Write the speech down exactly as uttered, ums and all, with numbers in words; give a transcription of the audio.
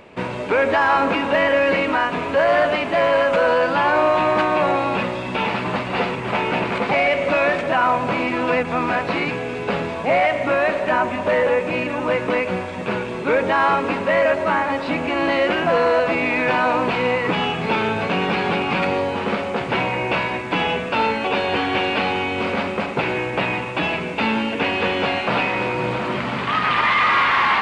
Bird dog, you better leave my lovey-dove alone. Hey, bird dog, get away from my cheek. Hey, bird dog, you better get away quick. Bird dog, you better find a chicken little love of your own, yeah.